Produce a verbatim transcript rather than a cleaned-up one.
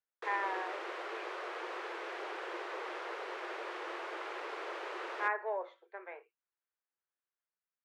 Ah, gosto também.